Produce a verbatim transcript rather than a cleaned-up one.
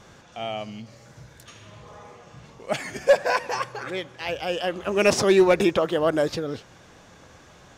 Um. Wait, I, I, I'm going to show you what he's talking about natural.